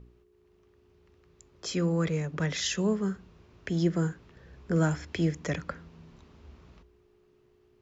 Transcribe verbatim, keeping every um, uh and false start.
Теория большого пива главпивторг.